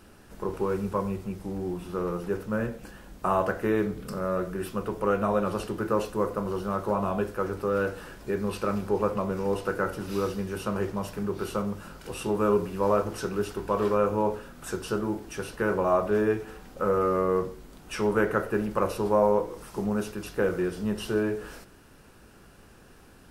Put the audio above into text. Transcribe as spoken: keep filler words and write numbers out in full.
propojení pamětníků s, s dětmi. A taky, když jsme to projednali na zastupitelstvu, jak tam zazněla taková námitka, že to je jednostranný pohled na minulost, tak já chci zdůraznit, že jsem hejtmanským dopisem oslovil bývalého předlistopadového předsedu české vlády, člověka, který pracoval v komunistické věznici,